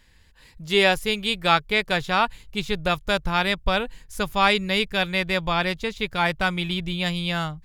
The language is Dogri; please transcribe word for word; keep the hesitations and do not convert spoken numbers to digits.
जे असें गी गाह्कै कशा किश दफतर थाह्‌रें पर सफाई नेईं करने दे बारे च शिकायतां मिली दियां हियां।